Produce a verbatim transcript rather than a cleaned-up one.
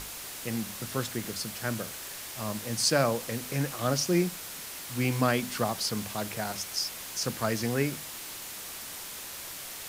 in the first week of September. Um, and so, and, and honestly, we might drop some podcasts, surprisingly,